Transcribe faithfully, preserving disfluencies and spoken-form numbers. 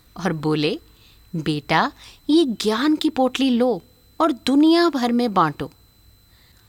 और बोले, बेटा ये ज्ञान की पोटली लो और दुनिया भर में बांटो।